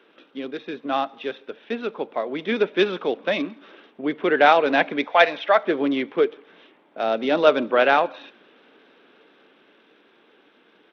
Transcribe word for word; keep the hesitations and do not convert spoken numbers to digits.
You know, this is not just the physical part. We do the physical thing. We put it out, and that can be quite instructive when you put uh, the unleavened bread out.